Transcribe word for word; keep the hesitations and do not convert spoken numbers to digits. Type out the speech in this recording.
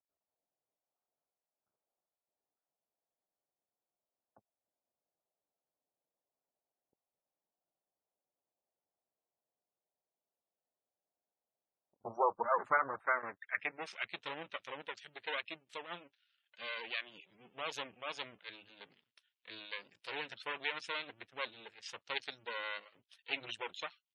بالظبط، أه، فاهمك فاهمك اكيد. بص، اكيد طالما انت طالما انت بتحب كده، اكيد طبعا. آه يعني معظم معظم ال- ال- الطريقه اللي انت بتتفرج بيها مثلا بتبقى السبتايتل انجلش برضه، صح؟